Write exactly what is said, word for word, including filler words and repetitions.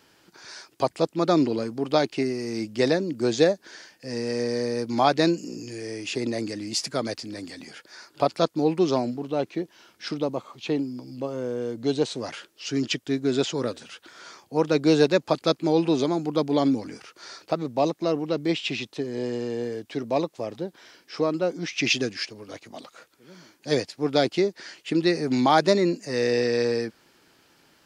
Patlatmadan dolayı buradaki gelen göze e, maden e, şeyinden geliyor, istikametinden geliyor. Patlatma olduğu zaman buradaki şurada bak şeyin e, gözesi var. Suyun çıktığı gözesi oradır. Orada gözede patlatma olduğu zaman burada bulanma oluyor. Tabii balıklar burada beş çeşit e, tür balık vardı. Şu anda üç çeşide düştü buradaki balık. Evet, buradaki şimdi madenin e,